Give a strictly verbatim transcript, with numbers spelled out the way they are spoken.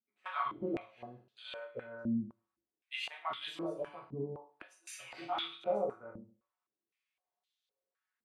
Keller. Und äh, ich denke mal, das ist einfach so, es ist so